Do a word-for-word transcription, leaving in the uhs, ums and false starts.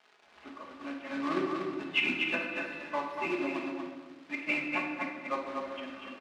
The chief justice of Ceylon became